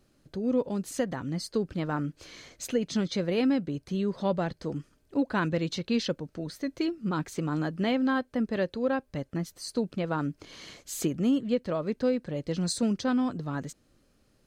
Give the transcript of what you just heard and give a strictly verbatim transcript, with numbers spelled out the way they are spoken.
temperaturu od sedamnaest stupnjeva. Slično će vrijeme biti i u Hobartu. U Kamberi će kiša popustiti, maksimalna dnevna temperatura petnaest stupnjeva. Sidney vjetrovito i pretežno sunčano dvadeset